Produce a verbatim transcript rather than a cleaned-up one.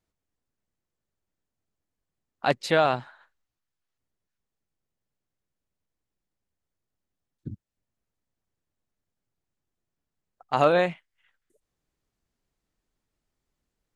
अच्छा। अबे